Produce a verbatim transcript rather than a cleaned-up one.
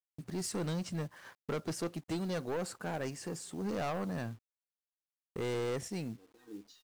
Impressionante, né? Pra uma pessoa que tem um negócio, cara, isso é surreal, né? É assim.